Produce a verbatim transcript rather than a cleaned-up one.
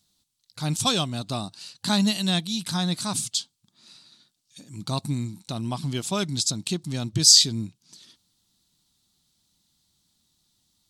Kein Feuer mehr da, keine Energie, keine Kraft. Im Garten, dann machen wir Folgendes, dann kippen wir ein bisschen